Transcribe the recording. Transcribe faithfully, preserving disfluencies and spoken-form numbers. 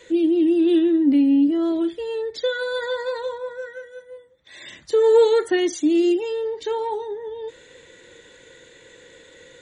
心里有一真，住在心中。